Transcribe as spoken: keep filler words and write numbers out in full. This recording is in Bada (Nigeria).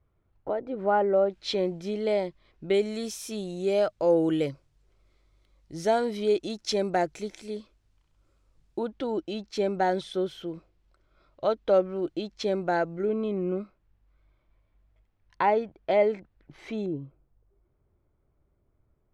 Cote d'Ivoire lɔ tiɛdi lɛ belisi yɛ ɔwlɛ, janvier itiɛ ba klikli, août itiɛ ba nsoso, octobre itiɛ ba bluninu, Eid el Fil